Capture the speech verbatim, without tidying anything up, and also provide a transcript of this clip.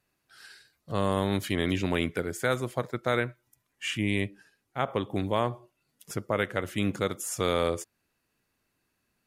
În fine, nici nu mă interesează foarte tare. Și Apple cumva se pare că ar fi în cărți să